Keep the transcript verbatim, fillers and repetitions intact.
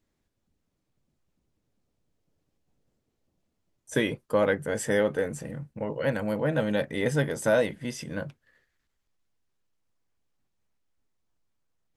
Sí, correcto, ese Deo Tensei. Muy buena, muy buena, mira. Y eso que está difícil, ¿no?